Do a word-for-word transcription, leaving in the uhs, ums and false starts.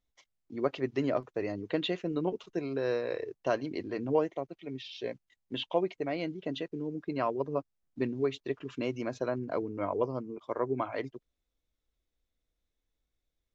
يواكب الدنيا اكتر يعني. وكان شايف ان نقطه ال- التعليم اللي ان هو يطلع طفل مش مش قوي اجتماعيا دي، كان شايف ان هو ممكن يعوضها بان هو يشترك له في نادي مثلا، او انه يعوضها انه يخرجه مع عيلته.